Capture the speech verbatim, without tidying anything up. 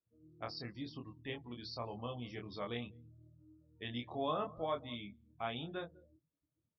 a serviço do Templo de Salomão em Jerusalém. Elicoam pode ainda